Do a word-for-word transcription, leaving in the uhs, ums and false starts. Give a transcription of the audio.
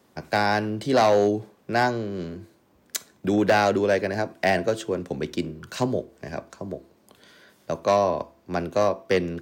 การที่เรานั่งดูดาวดูอะไรกันนะครับแอนก็ชวนผมไปกินข้าวหมกนะครับข้าวหมกแล้วก็มันก็เป็น